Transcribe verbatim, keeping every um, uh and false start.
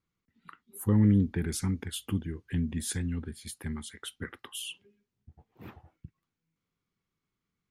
Fue un interesante estudio en diseño de sistemas expertos.